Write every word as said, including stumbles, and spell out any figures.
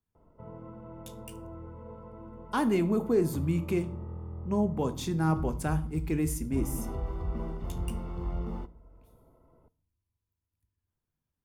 A na-enwekwa ezumike n'ụbọchị na-abọta ekeresimesi.